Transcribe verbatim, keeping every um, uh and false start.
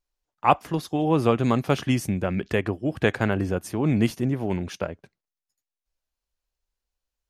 Abflussrohre sollte man verschließen, damit der Geruch der Kanalisation nicht in die Wohnung steigt.